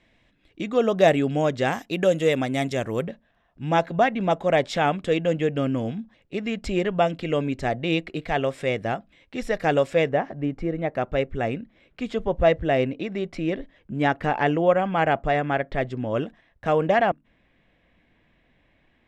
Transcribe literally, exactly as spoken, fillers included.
Igolo gari Umoja, idonjo e Manyanja Road, mak badi ma koracham to idonjo Donholm, idhi tir bang' kilomita adek ikalo Fedha, kisekalo Fedha dhi tir nyaka Pipeline, kichopo Pipeline idhi tir nyaka aluora mar apaya mar Taj Mahal, kaw ndara